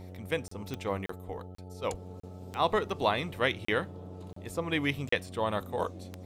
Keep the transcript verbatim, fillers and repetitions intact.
convince them to join your court. So, Albert the Blind, right here, is somebody we can get to join our court.